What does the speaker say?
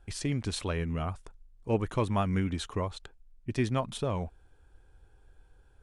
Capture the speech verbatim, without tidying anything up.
I seem to slay in wrath, or because my mood is crossed. It is not so.